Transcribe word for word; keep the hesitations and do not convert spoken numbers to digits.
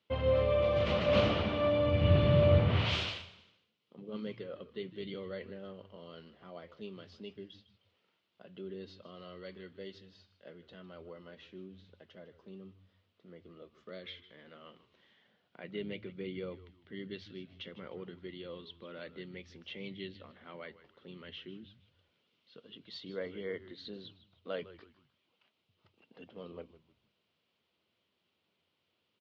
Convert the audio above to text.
I'm gonna make an update video right now on how I clean my sneakers. I do this on a regular basis. Every time I wear my shoes, I try to clean them to make them look fresh. And um, I did make a video previously, check my older videos, but I did make some changes on how I clean my shoes. So as you can see right here, this is like the one of my